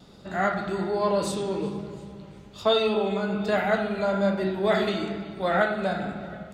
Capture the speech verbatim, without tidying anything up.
عبده ورسوله خير من تعلم بالوحي وعلم